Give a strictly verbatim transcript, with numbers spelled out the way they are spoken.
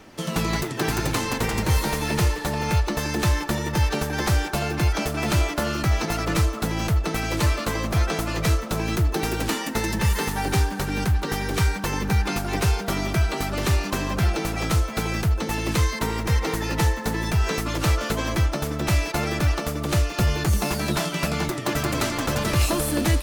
حسنك